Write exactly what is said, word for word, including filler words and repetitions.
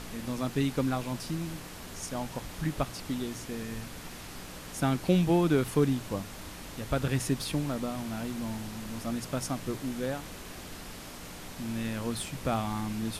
Et dans un pays comme l'Argentine, c'est encore plus particulier. C'est, c'est un combo de folie, quoi. Il n'y a pas de réception là-bas. On arrive dans, dans un espace un peu ouvert. On est reçu par un monsieur